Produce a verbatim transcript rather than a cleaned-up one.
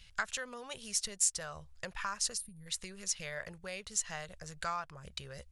After a moment he stood still, and passed his fingers through his hair and waved his head as a god might do it.